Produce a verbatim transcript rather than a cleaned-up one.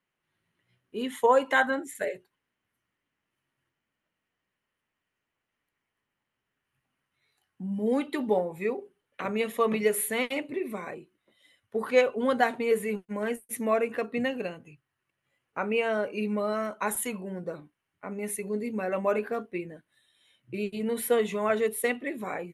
E foi, está dando certo. Muito bom, viu? A minha família sempre vai. Porque uma das minhas irmãs mora em Campina Grande. A minha irmã, a segunda, a minha segunda irmã, ela mora em Campina. E no São João a gente sempre vai.